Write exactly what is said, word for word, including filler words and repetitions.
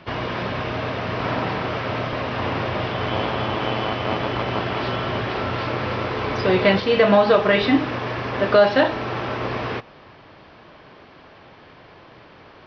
So you can see the mouse operation, the cursor.